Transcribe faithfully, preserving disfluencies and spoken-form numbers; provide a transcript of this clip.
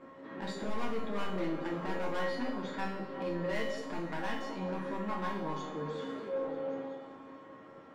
Es troba habitualment en terra baixa buscant indrets temperats i no forma mai boscos.